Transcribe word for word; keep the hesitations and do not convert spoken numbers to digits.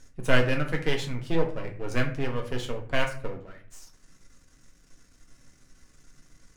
Its identification keel plate was empty of official passcode lights.